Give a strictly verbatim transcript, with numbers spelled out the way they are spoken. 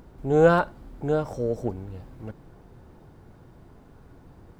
เนื้อเนื้อโคขุนเนี่ย